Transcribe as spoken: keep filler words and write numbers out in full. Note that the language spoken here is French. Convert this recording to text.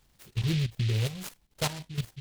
Rue du Coudert, quarante-neuf